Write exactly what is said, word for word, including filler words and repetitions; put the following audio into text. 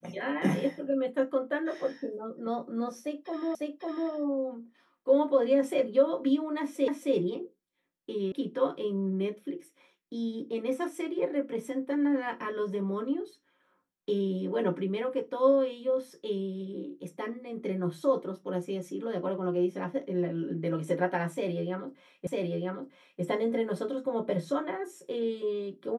Ya, eso que me estás contando, porque no no no sé cómo sé cómo cómo podría ser. Yo vi una se serie, eh, Quito en Netflix, y en esa serie representan a la a los demonios. Eh, bueno, primero que todo, ellos eh, están entre nosotros, por así decirlo, de acuerdo con lo que dice la se- el- el- de lo que se trata la serie, digamos, serie, digamos, están entre nosotros como personas eh, que